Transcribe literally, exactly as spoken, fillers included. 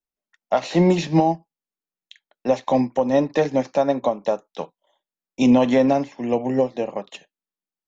Asimismo, las componentes no están en contacto y no llenan sus lóbulos de Roche.